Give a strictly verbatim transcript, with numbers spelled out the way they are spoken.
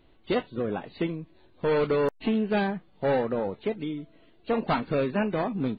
chết rồi lại sinh, hồ đồ sinh ra, hồ đồ chết đi. Trong khoảng thời gian đó mình